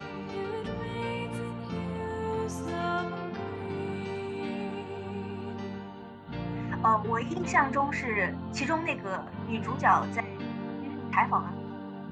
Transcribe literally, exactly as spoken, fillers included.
呃，我印象中是其中那个女主角在采访的